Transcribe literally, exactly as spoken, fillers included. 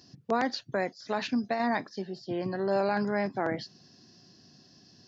Widespread slash and burn activity in the lowland rainforest.